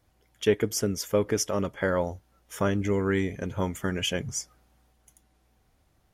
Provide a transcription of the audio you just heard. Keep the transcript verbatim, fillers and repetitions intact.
Jacobson's focused on apparel, fine jewelry and home furnishings.